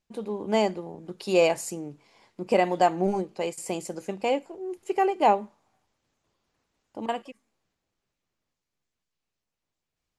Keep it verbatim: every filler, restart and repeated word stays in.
do, né, do, do que é, assim, não querer mudar muito a essência do filme, que aí fica legal. Tomara que.